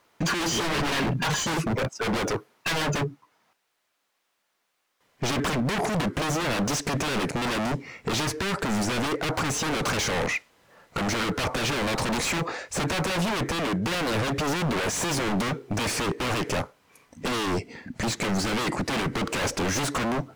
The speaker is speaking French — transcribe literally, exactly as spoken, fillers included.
Toi aussi, Emmanuel. Merci. Merci, à bientôt. À bientôt. J'ai pris beaucoup de plaisir à discuter avec Mélanie et j'espère que vous avez apprécié notre échange. Comme je le partageais en introduction, cette interview était le dernier épisode de la saison deux d'Effet Eureka. Et puisque vous avez écouté le podcast jusqu'au bout,